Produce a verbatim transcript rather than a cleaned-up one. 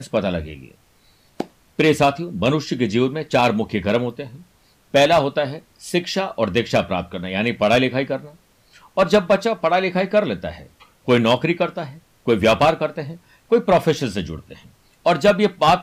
पता लगेगी। प्रिय साथियों, मनुष्य के जीवन में चार मुख्य कर्म होते हैं। पहला होता है शिक्षा और दीक्षा प्राप्त करना, यानी पढ़ाई लिखाई करना। और जब बच्चा पढ़ाई लिखाई कर लेता है, कोई नौकरी करता है, कोई व्यापार करते हैं, कोई प्रोफेशन से जुड़ते हैं, और जब ये बात